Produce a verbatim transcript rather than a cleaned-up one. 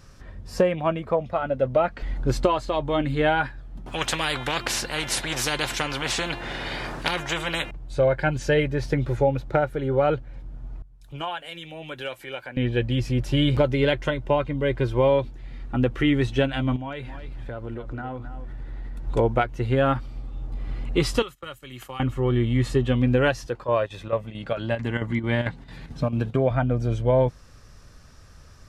Same honeycomb pattern at the back. The start start button here. Automatic box, eight speed Z F transmission. I've driven it, so I can say this thing performs perfectly well. Not at any moment did I feel like I needed a D C T. Got the electronic parking brake as well, and the previous gen M M I. If you have a look now, go back to here. It's still perfectly fine for all your usage. I mean, the rest of the car is just lovely. You got leather everywhere. It's on the door handles as well.